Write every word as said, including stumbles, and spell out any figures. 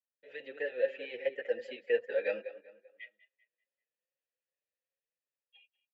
فيديو كده بيبقى فيه حتة تمثيل كده بتبقى جامدة.